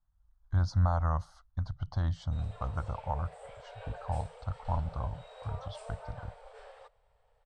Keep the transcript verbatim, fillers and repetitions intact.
It is a matter of interpretation whether the art should be called taekwondo retrospectively.